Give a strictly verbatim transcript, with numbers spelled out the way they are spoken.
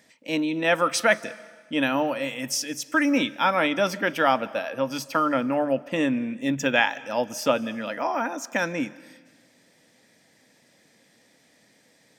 and you never expect it. You know, it's it's pretty neat. I don't know. He does a good job at that. He'll just turn a normal pin into that all of a sudden, and you're like, oh, that's kind of neat.